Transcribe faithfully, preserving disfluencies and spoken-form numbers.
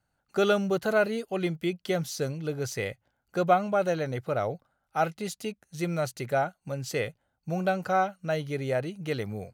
गोलोम बोथोरारि अलिम्पिक गेम्सजों लोगोसे गोबां बादायलायनायफोराव आर्टिस्टिक जिम्नास्टिकआ मोनसे मुंदांखा नायगिरियारि गेलेमु।